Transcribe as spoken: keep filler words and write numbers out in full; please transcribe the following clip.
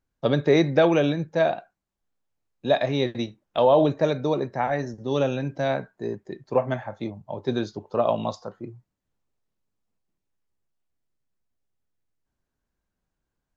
طب انت ايه الدولة اللي انت، لا هي دي، او اول ثلاث دول انت عايز دول اللي انت ت- ت- تروح منحة فيهم او تدرس دكتوراه او ماستر فيهم؟